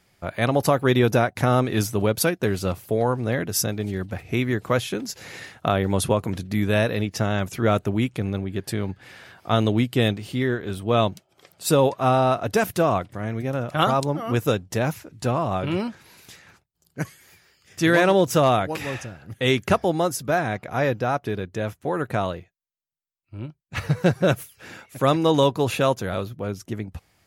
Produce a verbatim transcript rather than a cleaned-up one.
Uh, animal talk radio dot com is the website. There's a form there to send in your behavior questions. Uh, you're most welcome to do that anytime throughout the week, and then we get to them on the weekend here as well. So uh, a deaf dog, Brian. We got a huh? problem huh? with a deaf dog. Mm-hmm. Dear one, Animal Talk, one more time. A couple months back, I adopted a deaf border collie mm-hmm. from the local shelter. I was was giving